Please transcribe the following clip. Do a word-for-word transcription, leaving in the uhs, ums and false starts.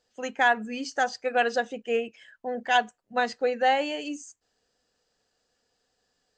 explicado isto, acho que agora já fiquei um bocado mais com a ideia e se